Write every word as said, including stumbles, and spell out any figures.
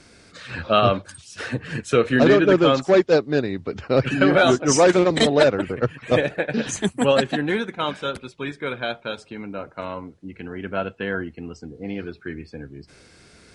Um, so if you're I new to the concept, it's quite that many, but uh, you, well, you're right on the ladder there. Well, if you're new to the concept, just please go to half past cumin dot com. You can read about it there. You can listen to any of his previous interviews.